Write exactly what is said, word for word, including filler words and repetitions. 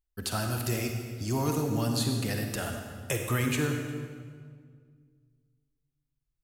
For time of day, you're the ones who get it done. At Grainger,